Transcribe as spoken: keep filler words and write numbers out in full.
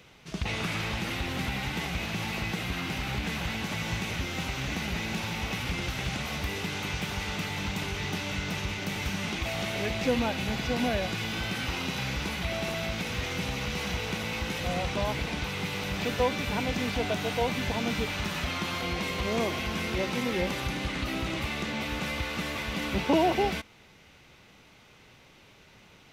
めっちゃうまい、めっちゃうまいよ。ちょっと大きく話にしようか、ちょっと大きく話。うん、やってみるよ。おお。